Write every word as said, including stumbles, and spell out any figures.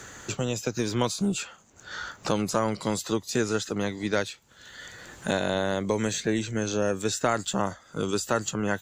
Musimy niestety wzmocnić tą całą konstrukcję, zresztą jak widać, e, bo myśleliśmy, że wystarcza, wystarczą jak